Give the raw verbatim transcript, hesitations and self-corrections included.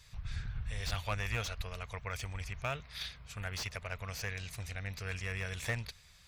eh, San Juan de Dios a toda la corporación municipal. Es una visita para conocer el funcionamiento del día a día del centro